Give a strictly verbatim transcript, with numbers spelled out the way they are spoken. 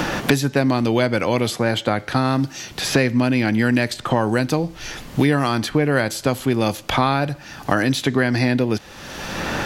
Visit them on the web at autoslash dot com to save money on your next car rental. We are on Twitter at Stuff We Love Pod. Our Instagram handle is